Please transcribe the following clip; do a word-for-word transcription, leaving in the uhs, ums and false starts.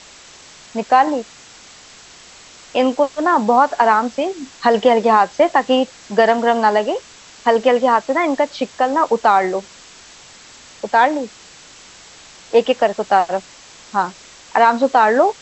निकाल ली। इनको ना बहुत आराम से, हल्के हल्के हाथ से, ताकि गरम गरम ना लगे, हल्के हल्के हाथ से ना इनका छिक्कल ना उतार लो। उतार ली, एक एक करके उतारो। हाँ, आराम से उतार लो।